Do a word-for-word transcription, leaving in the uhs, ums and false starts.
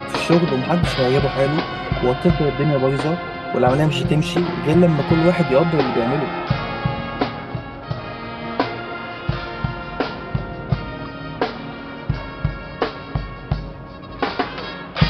في الشغل ومحدش هيعجبه حاله، وهتفضل الدنيا بايظة، والعملية مش هتمشي غير لما كل واحد يقدر اللي بيعمله.